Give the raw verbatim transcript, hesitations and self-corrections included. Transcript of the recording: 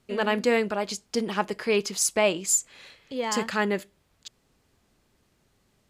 mm. that I'm doing, but I just didn't have the creative space yeah. to kind of